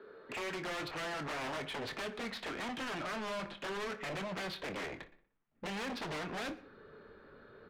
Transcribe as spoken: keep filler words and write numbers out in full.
Security guards hired by election skeptics to enter an unlocked door and investigate. The incident led